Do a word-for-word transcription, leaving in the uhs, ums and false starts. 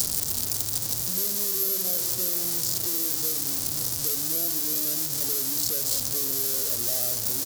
Many of things is the, the men win, have a recess for a live